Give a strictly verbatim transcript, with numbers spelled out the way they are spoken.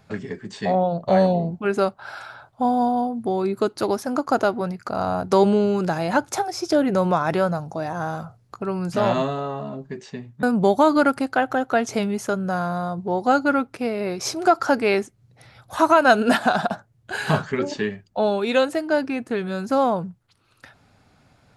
그게 그치. 어 어. 아이고. 그래서 어 뭐 이것저것 생각하다 보니까 너무 나의 학창 시절이 너무 아련한 거야. 그러면서 아 그치. 음 '뭐가 그렇게 깔깔깔 재밌었나. 뭐가 그렇게 심각하게 화가 났나.' 아 그렇지. 어 이런 생각이 들면서